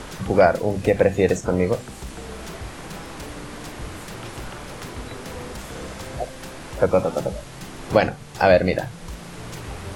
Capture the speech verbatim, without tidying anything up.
jugar un ¿qué prefieres conmigo? Toco, toco, toco. Bueno, a ver, mira.